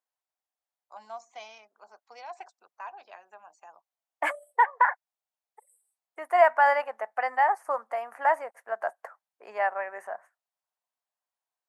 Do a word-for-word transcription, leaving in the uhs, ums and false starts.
O no sé, o sea, ¿pudieras explotar o ya es demasiado? Sí estaría padre que te prendas, fum, te inflas y explotas tú, y ya regresas.